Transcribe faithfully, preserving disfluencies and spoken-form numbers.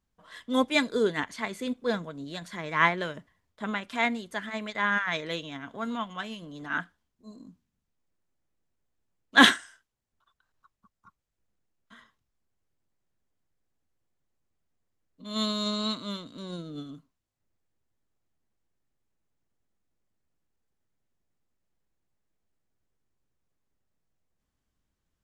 งบอย่างอื่นอะใช้สิ้นเปลืองกว่านี้ยังใช้ได้เลยทำไมแค่นี้จะให้ไม่ได้อะไรอย่างเงี้ยอ้วนมองว่าอย่างนี้นะอืมอืมอืมอืม